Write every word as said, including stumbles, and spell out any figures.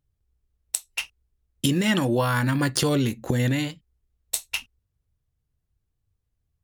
Ineno warna macol i kwene?